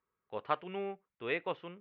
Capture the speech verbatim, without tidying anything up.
কথাটোনো তয়ে কচোন।